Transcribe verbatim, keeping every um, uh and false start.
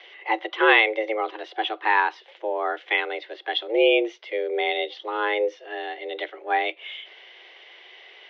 At the time, Disney World had a special pass for families with special needs to manage lines uh, in a different way.